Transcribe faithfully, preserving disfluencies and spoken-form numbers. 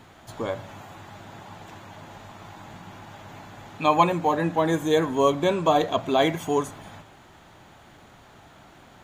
square. Now one important point is there, work done by applied force